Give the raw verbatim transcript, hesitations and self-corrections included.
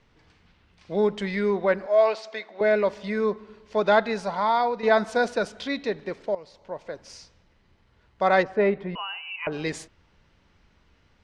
Woe to you when all speak well of you, for that is how the ancestors treated the false prophets. But I say to you, listen.